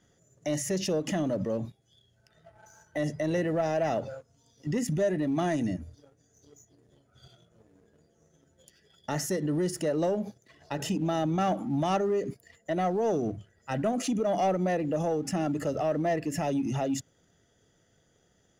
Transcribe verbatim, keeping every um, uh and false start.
and set your account up, bro, and, and let it ride out. This better than mining. I set the risk at low. I keep my amount moderate, and I roll. I don't keep it on automatic the whole time, because automatic is how you how you